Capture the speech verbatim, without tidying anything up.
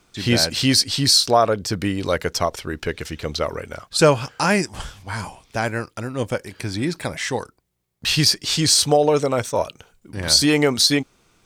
Too he's bad. he's he's slotted to be like a top three pick if he comes out right now. So I wow, I don't I don't know if because he's kind of short. He's he's smaller than I thought. Yeah. Seeing him seeing